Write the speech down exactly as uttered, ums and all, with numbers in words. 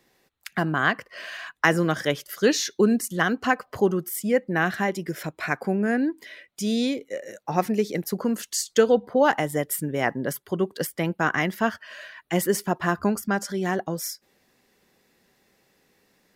am Markt, also noch recht frisch. Und Landpack produziert nachhaltige Verpackungen, die äh, hoffentlich in Zukunft Styropor ersetzen werden. Das Produkt ist denkbar einfach. Es ist Verpackungsmaterial aus